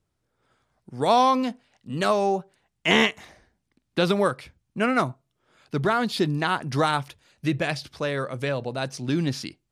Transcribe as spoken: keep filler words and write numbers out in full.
Wrong. No. Eh. Doesn't work. No, no, no. The Browns should not draft the best player available. That's lunacy.